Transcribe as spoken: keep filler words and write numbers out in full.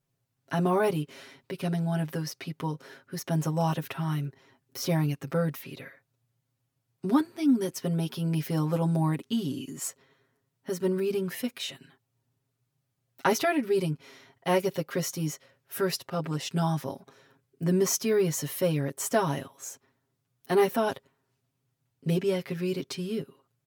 I'm already becoming one of those people who spends a lot of time staring at the bird feeder. One thing that's been making me feel a little more at ease has been reading fiction. I started reading Agatha Christie's first published novel, The Mysterious Affair at Styles, and I thought maybe I could read it to you.